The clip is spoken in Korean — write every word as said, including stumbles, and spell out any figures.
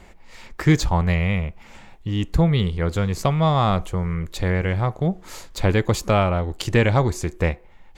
그 전에 이 톰이 여전히 썸머와 좀 재회를 하고 잘 될 것이다 라고 기대를 하고 있을 때